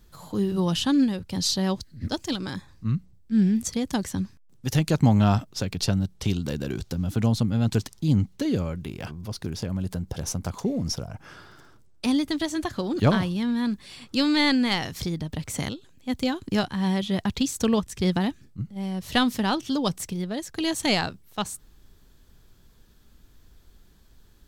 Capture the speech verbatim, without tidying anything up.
sju år sedan nu, kanske åtta till och med. Mm. Mm, så det är ett tag sedan. Vi tänker att många säkert känner till dig där ute, men för de som eventuellt inte gör det, vad skulle du säga om en liten presentation sådär? En liten presentation? Ja. Jajamän. Jo men Frida Braxell heter jag. Jag är artist och låtskrivare. Mm. Eh, framförallt låtskrivare skulle jag säga, fast